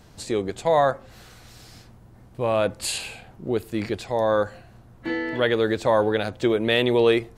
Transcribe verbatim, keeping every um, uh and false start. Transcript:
steel guitar, but with the guitar, regular guitar, we're going to have to do it manually.